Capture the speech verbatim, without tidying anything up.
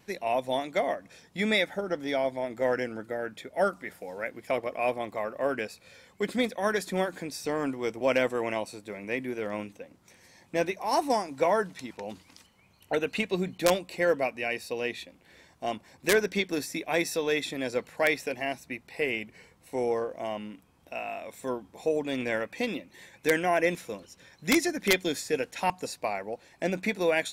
the avant-garde. You may have heard of the avant-garde in regard to art before, right? We talk about avant-garde artists, which means artists who aren't concerned with what everyone else is doing. They do their own thing. Now, the avant-garde people are the people who don't care about the isolation. Um, they're the people who see isolation as a price that has to be paid for um, uh, for holding their opinion. They're not influenced. These are the people who sit atop the spiral and the people who actually